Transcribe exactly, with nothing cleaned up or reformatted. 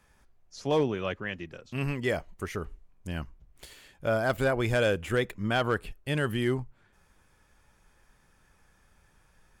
slowly like Randy does. Mm-hmm, yeah, for sure. Yeah. Uh, after that, we had a Drake Maverick interview.